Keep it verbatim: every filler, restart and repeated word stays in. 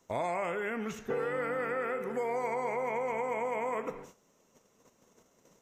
I'm scared, Lord.